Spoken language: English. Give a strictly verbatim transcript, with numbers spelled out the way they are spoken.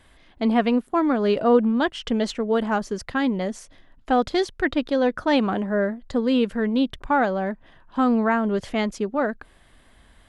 and having formerly owed much to Mister Woodhouse's kindness, felt his particular claim on her to leave her neat parlour, hung round with fancy work,